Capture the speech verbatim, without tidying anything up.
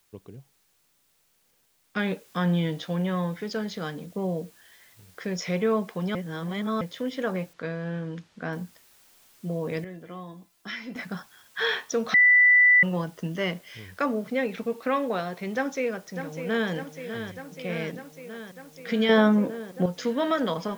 그럴걸요? 아니, 아니, 전혀 퓨전식 아니고, 음. 그 재료 본연의 매너에 충실하게끔, 그러니까, 뭐, 예를 들어, 아니, 내가 좀 그런 것 같은데, 음. 그러니까 뭐 그냥 이렇게 그런 거야. 된장찌개 같은 경우는 이렇게 그냥 뭐 두부만 넣어서